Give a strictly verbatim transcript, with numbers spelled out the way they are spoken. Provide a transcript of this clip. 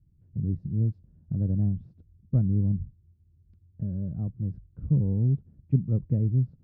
in recent years, and they've announced a brand new one. Uh, album is called Jump Rope Gazers.